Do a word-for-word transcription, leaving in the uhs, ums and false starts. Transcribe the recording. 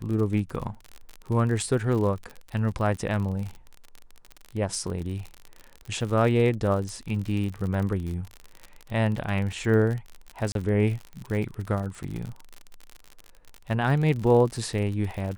Ludovico, who understood her look, and replied to Emily, "Yes, lady, the Chevalier does indeed remember you, and I am sure has a very great regard for you. And I made bold to say you had